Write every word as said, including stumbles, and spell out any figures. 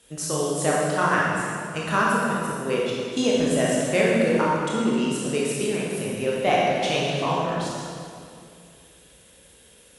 and sold several times, in consequence of which he had possessed very good opportunities of experiencing the effect of change of owners.